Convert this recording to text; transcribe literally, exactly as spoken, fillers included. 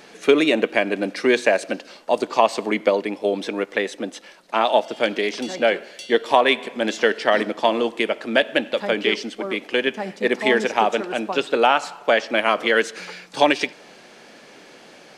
fully independent and true assessment of the cost of rebuilding homes and replacements uh, of the foundations. Thank now, you. your colleague, Minister Charlie McConloe, gave a commitment that Thank foundations would be included. It appears it haven't. And just the last question I have here is, Taoiseach,